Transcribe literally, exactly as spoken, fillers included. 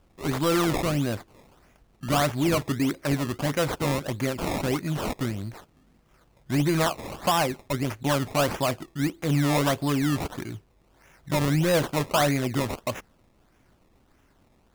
is literally saying this. Guys, we have to be able to take our stand against Satan's schemes. We do not fight against blood and flesh like in war like we're used to. But in this, we're fighting against a